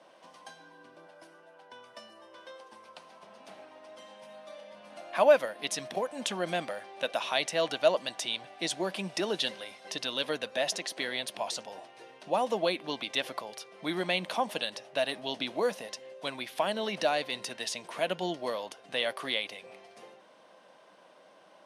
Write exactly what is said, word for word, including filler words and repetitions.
However, it's important to remember that the Hightail development team is working diligently to deliver the best experience possible. While the wait will be difficult, we remain confident that it will be worth it when we finally dive into this incredible world they are creating.